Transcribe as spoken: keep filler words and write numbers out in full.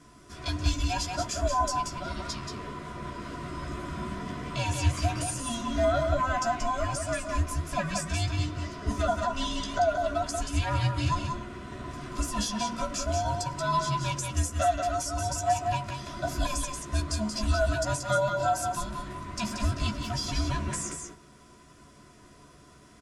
Immediate control technology. As you can see, no water circuits very steady without the need for an auxiliary wheel. Positioning control technology makes this battle most likely a fastest the two kilometers more possible, if defeating humans.